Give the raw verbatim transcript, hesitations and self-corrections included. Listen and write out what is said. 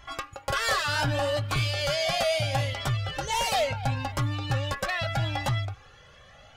आओगे।